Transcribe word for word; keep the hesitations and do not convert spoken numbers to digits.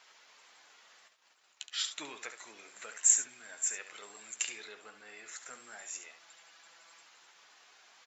Что такое вакцинация, пролонгированная эвтаназия?